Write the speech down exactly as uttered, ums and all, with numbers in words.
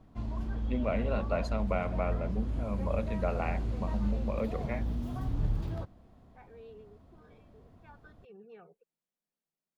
Nhưng mà ý là tại sao bà bà lại muốn ờ, mở trên Đà Lạt mà không muốn mở ở chỗ khác? Tại vì theo tôi tìm hiểu